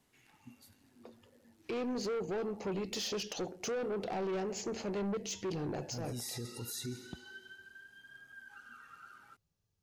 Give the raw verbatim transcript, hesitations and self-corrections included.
Ebenso wurden politische Strukturen und Allianzen von den Mitspielern erzeugt.